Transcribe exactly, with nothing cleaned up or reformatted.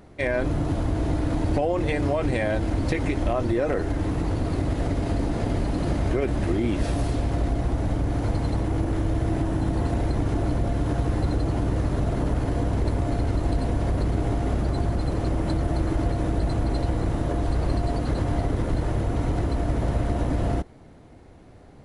And phone in one hand, ticket on the other. Good grief.